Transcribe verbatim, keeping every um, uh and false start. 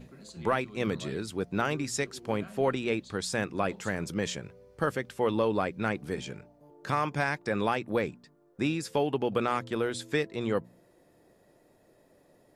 Bright images with ninety-six point four eight percent light transmission, perfect for low-light night vision. Compact and lightweight, these foldable binoculars fit in your